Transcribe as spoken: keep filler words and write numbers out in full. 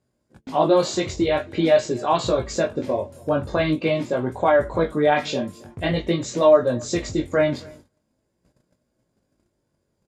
Although sixty F P S is also acceptable when playing games that require quick reactions, anything slower than sixty frames